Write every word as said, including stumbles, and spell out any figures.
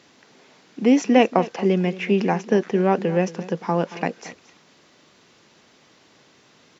this lack of telemetry lasted throughout the rest of the powered flight